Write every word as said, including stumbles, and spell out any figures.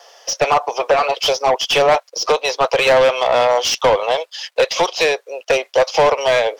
z tematów wybranych przez nauczyciela zgodnie z materiałem szkolnym. Twórcy tej platformy